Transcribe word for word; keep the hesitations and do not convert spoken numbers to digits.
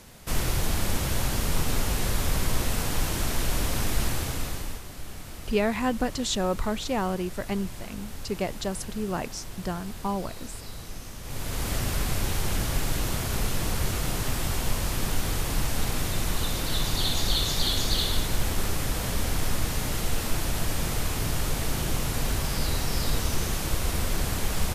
Pierre had but to show a partiality for anything to get just what he liked done always.